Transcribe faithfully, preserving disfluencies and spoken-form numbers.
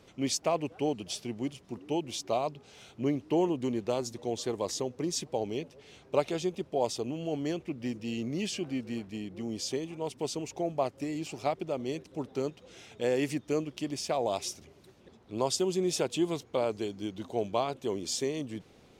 no estado todo, distribuídos por todo o estado, no entorno de unidades de conservação principalmente, para que a gente possa, no momento de, de início de, de, de, de um incêndio, nós possamos combater isso rapidamente, portanto, é, evitando que ele se alastre. Nós temos iniciativas pra, de, de, de combate ao incêndio.